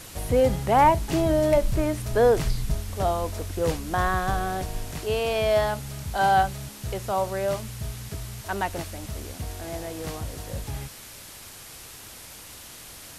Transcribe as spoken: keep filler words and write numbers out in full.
Sit back and let this touch clog up your mind. Yeah, uh, it's all real. I'm not gonna sing for you. I mean, I know you don't want to.